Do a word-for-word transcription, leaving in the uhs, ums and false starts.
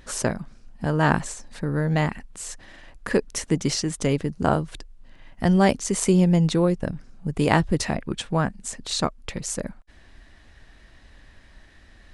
So, alas for romance, cooked the dishes David loved, and liked to see him enjoy them with the appetite which once had shocked her so.